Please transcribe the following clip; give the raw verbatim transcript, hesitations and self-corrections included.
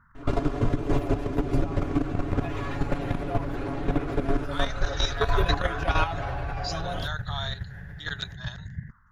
Did a great job. Dark-eyed, bearded man.